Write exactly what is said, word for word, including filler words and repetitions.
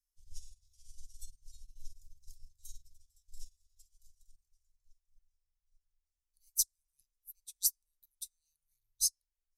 Its program features the work of two young writers,